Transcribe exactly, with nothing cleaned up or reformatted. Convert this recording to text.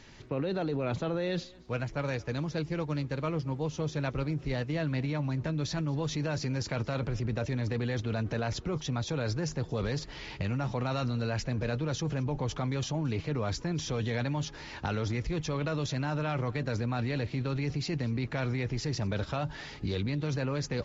Paulette, dale, buenas tardes. Buenas tardes. Tenemos el cielo con intervalos nubosos en la provincia de Almería, aumentando esa nubosidad sin descartar precipitaciones débiles durante las próximas horas de este jueves, en una jornada donde las temperaturas sufren pocos cambios o un ligero ascenso. Llegaremos a los dieciocho grados en Adra, Roquetas de Mar y El Ejido, diecisiete en Vícar, dieciséis en Berja, y el viento es del oeste